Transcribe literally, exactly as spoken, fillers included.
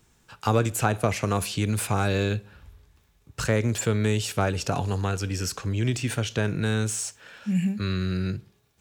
Aber die Zeit war schon auf jeden Fall prägend für mich, weil ich da auch nochmal so dieses Community-Verständnis mhm.